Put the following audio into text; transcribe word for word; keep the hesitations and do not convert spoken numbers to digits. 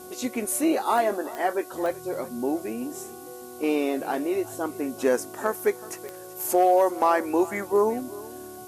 As you can see, I am an avid collector of movies, and I needed something just perfect for my movie room.